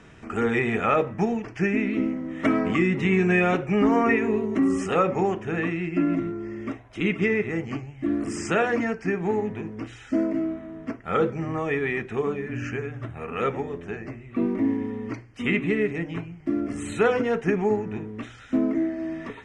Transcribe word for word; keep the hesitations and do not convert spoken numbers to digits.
Обуты едины одною заботой, теперь они заняты будут одною и той же работой. Теперь они заняты будут